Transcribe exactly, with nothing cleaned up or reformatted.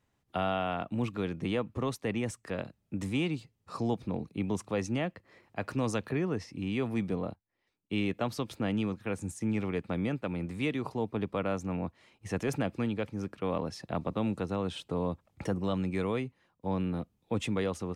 А муж говорит, да я просто резко дверь хлопнул, и был сквозняк, окно закрылось, и ее выбило. И там, собственно, они вот как раз инсценировали этот момент, там они дверью хлопали по-разному, и, соответственно, окно никак не закрывалось. А потом оказалось, что этот главный герой, он очень боялся